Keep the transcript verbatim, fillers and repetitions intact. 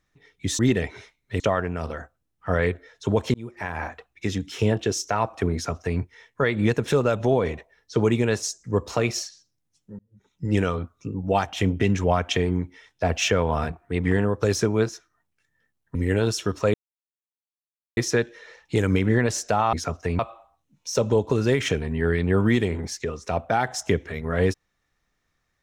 You read it, maybe start another. All right. So what can you add? Because you can't just stop doing something, right? You have to fill that void. So what are you going to replace, you know, watching, binge watching that show on? Maybe you're going to replace it with, maybe you're going to just replace it. You know, maybe you're going to stop something, stop sub-vocalization in your, in your reading skills, stop back skipping, right?